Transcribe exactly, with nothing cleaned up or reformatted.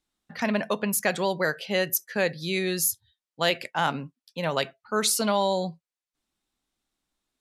kind of an open schedule where kids could use like, um, you know, like personal